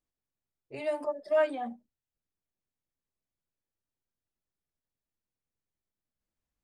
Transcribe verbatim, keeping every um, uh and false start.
Y lo encontró allá.